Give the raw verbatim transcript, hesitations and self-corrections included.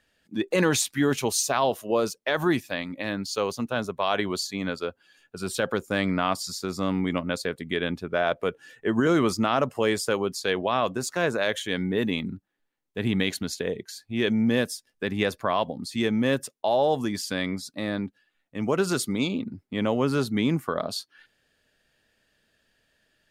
the inner spiritual self was everything. And so sometimes the body was seen as a as a separate thing, Gnosticism. We don't necessarily have to get into that, but it really was not a place that would say, wow, this guy is actually admitting that he makes mistakes. He admits that he has problems. He admits all of these things. And, and what does this mean? You know, what does this mean for us?